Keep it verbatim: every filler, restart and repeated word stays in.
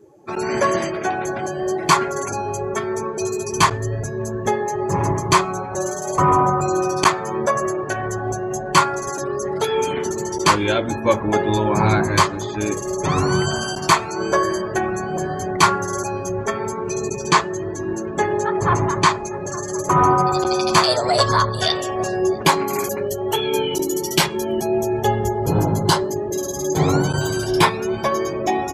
Oh yeah, I be fucking with the little hi-hats and shit.